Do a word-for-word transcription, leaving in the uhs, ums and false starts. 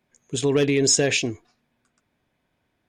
was already in session.